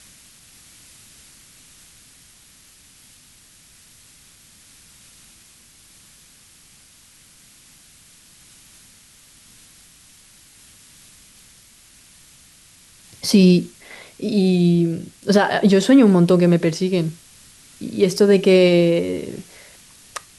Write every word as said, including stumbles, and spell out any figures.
Sí, y, o sea, yo sueño un montón que me persiguen. Y esto de que